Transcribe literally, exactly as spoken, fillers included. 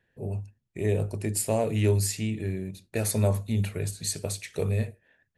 Oh. Et à côté de ça, il y a aussi euh, person of interest. Je sais pas si tu connais.